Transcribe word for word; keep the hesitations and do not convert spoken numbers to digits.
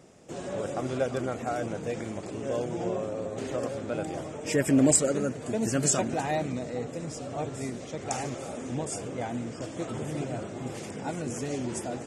والحمد لله قدرنا نحقق النتائج المطلوبه ونشرف البلد. يعني شايف ان مصر قادره تنافس بشكل عام؟ التنس الارضي بشكل عام في مصر يعني مشاركته فيها عامله ازاي؟